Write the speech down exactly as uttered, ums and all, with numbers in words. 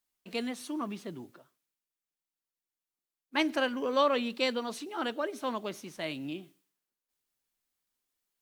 che nessuno vi seduca. Mentre loro gli chiedono: Signore, quali sono questi segni?